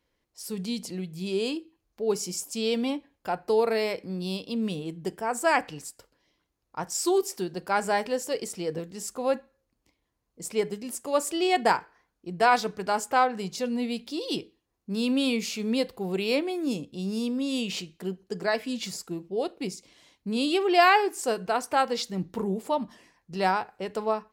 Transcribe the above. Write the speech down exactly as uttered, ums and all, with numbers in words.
Судить людей по системе, которая не имеет доказательств. Отсутствует доказательства исследовательского, исследовательского следа. И даже предоставленные черновики, не имеющие метку времени и не имеющие криптографическую подпись, не являются достаточным пруфом для этого